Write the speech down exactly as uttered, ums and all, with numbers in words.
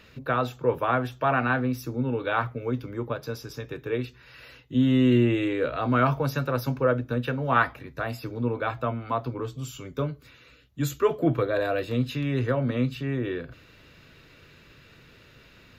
Casos prováveis, Paraná vem em segundo lugar com oito mil quatrocentos e sessenta e três e a maior concentração por habitante é no Acre, tá? Em segundo lugar está Mato Grosso do Sul. Então, isso preocupa, galera. A gente realmente